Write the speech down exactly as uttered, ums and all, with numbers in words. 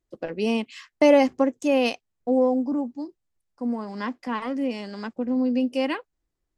súper bien, pero es porque hubo un grupo, como de una calle, no me acuerdo muy bien qué era,